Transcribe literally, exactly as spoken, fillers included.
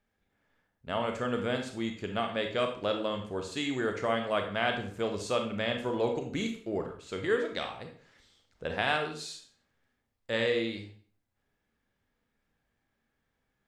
Now in a turn of events we could not make up, let alone foresee, we are trying like mad to fulfill the sudden demand for local beef orders. So here's a guy that has a